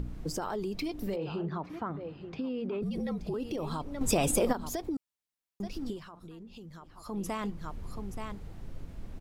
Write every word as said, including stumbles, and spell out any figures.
rõ lý thuyết về hình học phẳng thì đến những năm cuối tiểu học, trẻ sẽ gặp rất nhiều khi học đến hình học không gian.